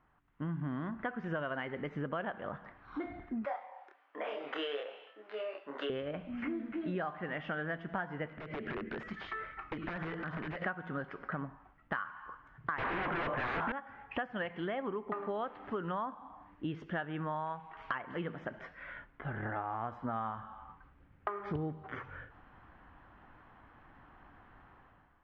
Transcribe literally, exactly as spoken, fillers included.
Mhm. Kako se zove onaj, da si zaboravila? D. Ne, G. G. G. I okreneš onda, znači pazi da ti je prvi prstić. I pazi kako ćemo da čupkamo. Tako. Ajde, šta smo rekli? Levu ruku potpuno ispravimo. Ajde, idemo sad. Prazna. Čup.